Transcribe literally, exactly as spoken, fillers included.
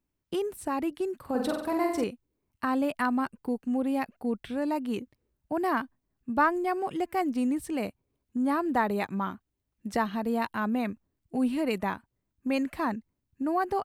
ᱤᱧ ᱥᱟᱹᱨᱤᱜᱤᱧ ᱠᱷᱚᱡᱚᱜ ᱠᱟᱱᱟ ᱡᱮ ᱟᱞᱮ ᱟᱢᱟᱜ ᱠᱩᱠᱢᱩ ᱨᱮᱭᱟᱜ ᱠᱩᱴᱨᱟᱹ ᱞᱟᱹᱜᱤᱫ ᱚᱱᱟ ᱵᱟᱝ ᱧᱟᱢᱚᱜ ᱞᱮᱠᱟᱱ ᱡᱤᱱᱤᱥ ᱞᱮ ᱧᱟᱢ ᱫᱟᱲᱮᱭᱟᱜ ᱢᱟ ᱡᱟᱦᱟᱸ ᱨᱮᱭᱟᱜ ᱟᱢᱮᱢ ᱩᱭᱦᱟᱹᱨ ᱮᱫᱟ, ᱢᱮᱱᱠᱷᱟᱱ ᱱᱚᱶᱟ ᱫᱚ